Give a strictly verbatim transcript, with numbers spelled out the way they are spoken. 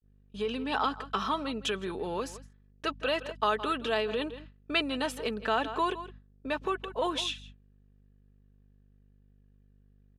ییٚلہ مےٚ اکھ اہم انٹرویو اوس تہٕ پریتھ آٹو ڈرایورن مےٚ ننس انکار کوٚر، مےٚ پھوٚٹ اوٚش۔